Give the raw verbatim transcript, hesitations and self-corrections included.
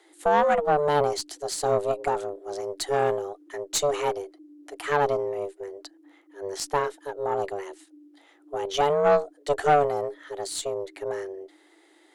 Formidable menace to the Soviet government was internal and two-headed, the Kaledin movement and the staff at Mogilev, where General Dukhonin had assumed command.